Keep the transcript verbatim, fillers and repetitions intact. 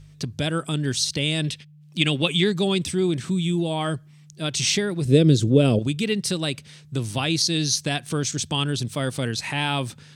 to better understand, you know, what you're going through and who you are, uh, to share it with them as well. We get into like the vices that first responders and firefighters have,